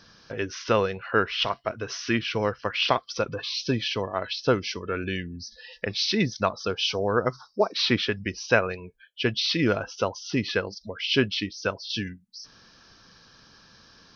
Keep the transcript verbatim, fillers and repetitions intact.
is selling her shop at the seashore, for shops at the seashore are so sure to lose, and she's not so sure of what she should be selling. Should she uh, sell seashells, or should she sell shoes?